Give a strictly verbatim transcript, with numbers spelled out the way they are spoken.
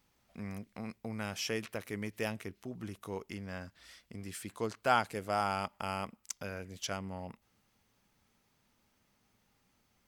una scelta che mette anche il pubblico in, in difficoltà, che va a eh, diciamo